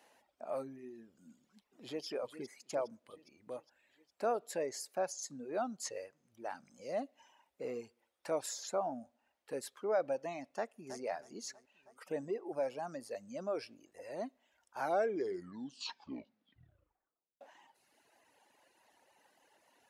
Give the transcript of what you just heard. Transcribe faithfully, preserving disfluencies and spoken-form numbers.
rzeczy, o których chciałbym powiedzieć, bo to, co jest fascynujące dla mnie, to są, to jest próba badania takich zjawisk, które my uważamy za niemożliwe, ale ludzkie.